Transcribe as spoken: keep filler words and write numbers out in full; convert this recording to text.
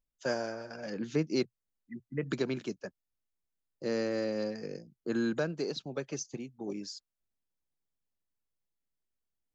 فالفيديو الكليب جميل جدا. آه، الباند اسمه باك ستريت بويز.